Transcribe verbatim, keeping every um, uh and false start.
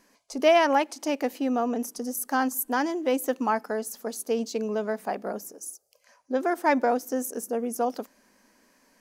Today, I'd like to take a few moments to discuss non-invasive markers for staging liver fibrosis. Liver fibrosis is the result of